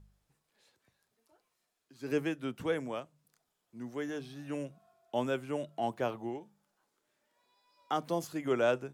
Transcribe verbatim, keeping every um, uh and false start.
J'ai rêvé de toi et moi. Nous voyagions en avion en cargo. Intense rigolade.